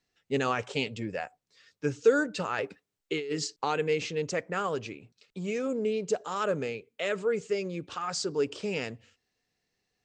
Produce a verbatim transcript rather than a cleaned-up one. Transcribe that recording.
You know, I can't do that. The third type is automation and technology. You need to automate everything you possibly can.